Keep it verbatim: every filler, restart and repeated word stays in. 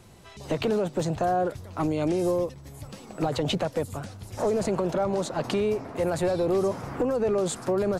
Y aquí les voy a presentar a mi amigo la chanchita Pepa. Hoy nos encontramos aquí en la ciudad de Oruro. Uno de los problemas